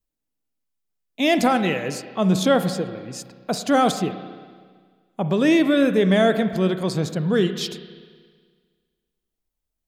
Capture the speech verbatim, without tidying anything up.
Anton is, on the surface at least, a Straussian, a believer that the American political system reached